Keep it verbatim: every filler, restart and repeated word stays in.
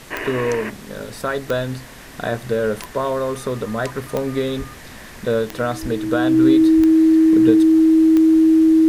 two uh, side bands. I have the R F power also, the microphone gain, the transmit bandwidth with the